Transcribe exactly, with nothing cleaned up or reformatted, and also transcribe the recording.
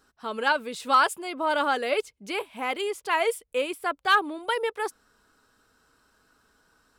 हमरा विश्वास नहि भऽ रहल अछि जे हैरी स्टाइल्स एहि सप्ताह मुंबईमे प्रस्तुति।